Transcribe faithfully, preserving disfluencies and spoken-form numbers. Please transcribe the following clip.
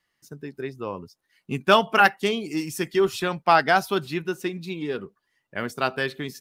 sessenta e três dólares. Então, para quem... Isso aqui eu chamo pagar sua dívida sem dinheiro. É uma estratégia que eu ensino